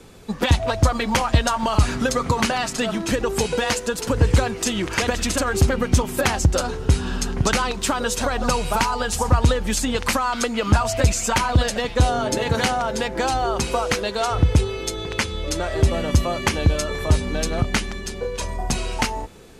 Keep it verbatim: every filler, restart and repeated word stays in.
Back like Remy Martin, I'm a lyrical master. You pitiful bastards, put a gun to you. Bet you turn spiritual faster. But I ain't trying to spread no violence. Where I live, you see a crime and your mouth stay silent. Nigga, nigga, nigga, fuck nigga. Nothing but a fuck nigga, fuck nigga.